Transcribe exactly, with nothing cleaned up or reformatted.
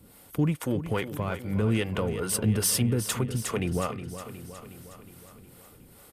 forty-four point five million dollars in December twenty twenty-one.